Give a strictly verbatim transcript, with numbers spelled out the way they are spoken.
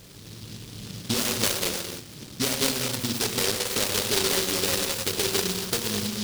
Yeah, exactly. Yeah,